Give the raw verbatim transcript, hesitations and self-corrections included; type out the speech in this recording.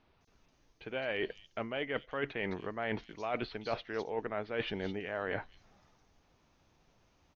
Today, Omega Protein remains the largest industrial organization in the area.